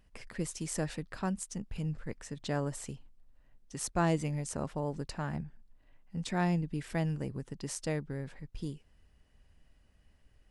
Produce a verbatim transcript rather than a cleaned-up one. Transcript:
Christy suffered constant pinpricks of jealousy, despising herself all the time, and trying to be friendly with the disturber of her peace.